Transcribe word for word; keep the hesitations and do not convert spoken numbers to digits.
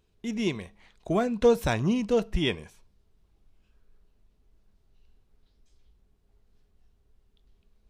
Y dime, ¿cuántos añitos tienes?